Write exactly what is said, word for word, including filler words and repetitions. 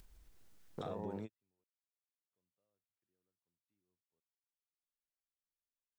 Ah, Pero buenísimo. Contaba que quería hablar contigo